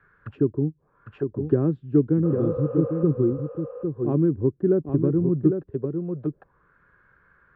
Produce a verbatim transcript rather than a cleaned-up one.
gas ଯୋଗାଣ ବାଧାପ୍ରାପ୍ତ ହୋଇ ଆମେ ଭୋକିଲା ଥିବାରୁ ମୁଁ